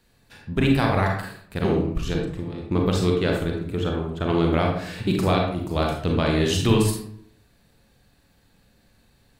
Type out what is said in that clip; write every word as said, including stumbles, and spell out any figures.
Bric-a-Brac, que era um projeto que me apareceu aqui à frente, que eu já não, já não me lembrava. E claro, e claro, também as doze